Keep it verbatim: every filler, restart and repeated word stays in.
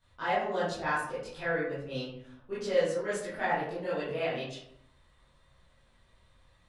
I have a lunch basket to carry with me, which is aristocratic and no advantage.